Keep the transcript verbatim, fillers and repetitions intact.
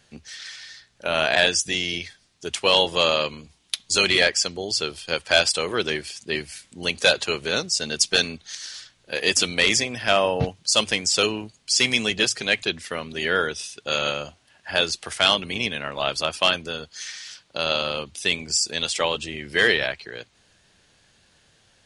uh, as the the twelve um, zodiac symbols have, have passed over, they've they've linked that to events, and it's been it's amazing how something so seemingly disconnected from the Earth uh, has profound meaning in our lives. I find the uh, things in astrology very accurate.